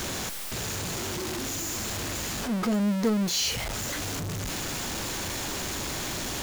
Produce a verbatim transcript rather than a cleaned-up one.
гандонище.